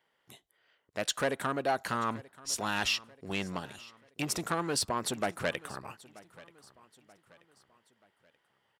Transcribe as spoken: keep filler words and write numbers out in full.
That's creditkarma.com slash win money. Instant Karma is sponsored by Credit Karma.